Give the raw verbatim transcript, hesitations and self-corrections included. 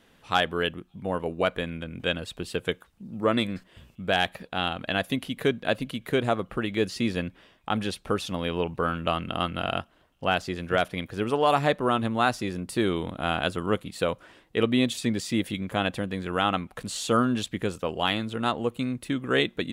hybrid, more of a weapon than, than a specific running back. Um, and I think he could. I think he could have a pretty good season. I'm just personally a little burned on on uh, last season drafting him because there was a lot of hype around him last season too uh, as a rookie. So it'll be interesting to see if he can kind of turn things around. I'm concerned just because the Lions are not looking too great, but